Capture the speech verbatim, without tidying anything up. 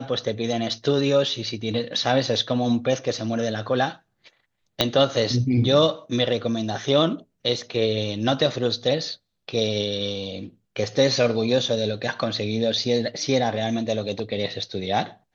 pues te piden estudios y si tienes, ¿sabes? Es como un pez que se muerde la cola. Entonces, Ujú. yo, mi recomendación es que no te frustres, que, que estés orgulloso de lo que has conseguido, si era, si era realmente lo que tú querías estudiar.